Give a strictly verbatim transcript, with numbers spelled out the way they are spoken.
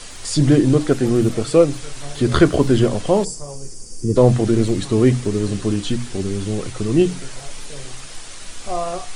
cibler une autre catégorie de personnes qui est très protégée en France, notamment pour des raisons historiques, pour des raisons politiques, pour des raisons économiques.